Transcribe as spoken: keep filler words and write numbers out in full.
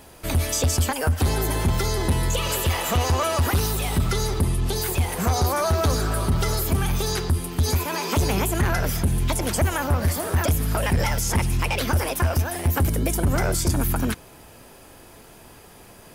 She's trying to go. Oh, oh. Had to be tripping my hoes. This whole lot of loud shot. I got these hoes on their toes. If I put the bitch on the road, she tryna fuck on my